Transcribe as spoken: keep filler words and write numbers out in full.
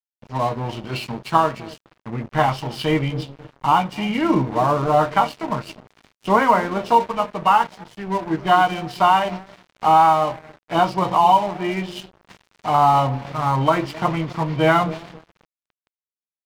uh, those additional charges, and we can pass those savings on to you, our uh, customers. So anyway, let's open up the box and see what we've got inside. Uh, as with all of these um, uh, lights coming from them,